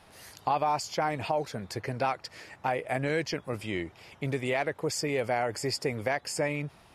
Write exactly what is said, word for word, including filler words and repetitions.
I've asked Jane Halton to conduct a, an urgent review into the adequacy of our existing vaccine,